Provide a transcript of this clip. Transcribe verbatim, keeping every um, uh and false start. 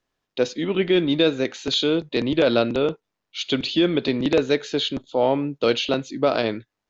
Das übrige Niedersächsische der Niederlande stimmt hier mit den niedersächsischen Formen Deutschlands überein.